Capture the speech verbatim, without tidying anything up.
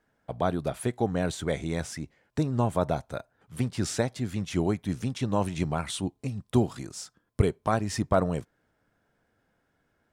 Trabalho da FEComércio R S tem nova data, vinte e sete, vinte e oito e vinte e nove de março, em Torres. Prepare-se para um evento